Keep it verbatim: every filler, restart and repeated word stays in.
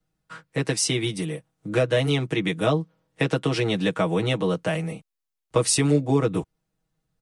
Это все видели, к гаданиям прибегал, это тоже ни для кого не было тайной. По всему городу